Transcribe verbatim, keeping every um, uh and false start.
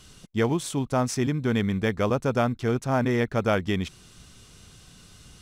Yavuz Sultan Selim döneminde Galata'dan Kağıthane'ye kadar geniş